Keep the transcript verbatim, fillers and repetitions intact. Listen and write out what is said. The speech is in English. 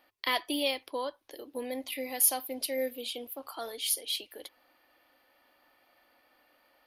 At the airport, the woman threw herself into revision for college so she could